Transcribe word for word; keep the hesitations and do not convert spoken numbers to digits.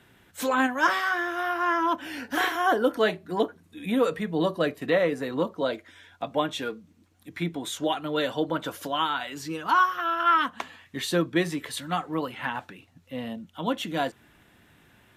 flying around. Ah, it looked like, look, you know what people look like today is they look like a bunch of people swatting away a whole bunch of flies. You know, ah, you're so busy because they're not really happy. And I want you guys